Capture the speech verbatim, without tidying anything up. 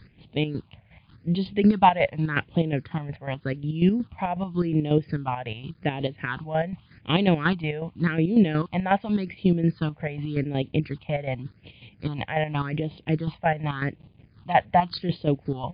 think, just think about it in that plane of terms where it's like, you probably know somebody that has had one. I know I do. Now you know. And that's what makes humans so crazy and, like, intricate. And, and I don't know, I just, I just find that, that, that's just so cool.